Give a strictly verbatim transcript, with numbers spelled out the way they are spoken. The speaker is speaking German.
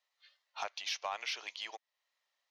Hat die spanische Regierung